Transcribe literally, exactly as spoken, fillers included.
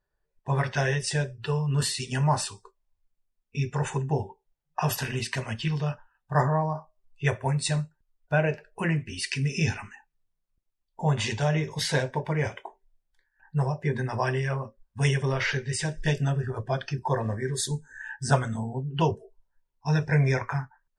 повертається до носіння масок. І про футбол. Австралійська Матілда програла японцям перед Олімпійськими іграми. Отже, далі усе по порядку. Нова Південна Валія виявила шістдесят п'ять нових випадків коронавірусу за минулу добу. Але прем'єрка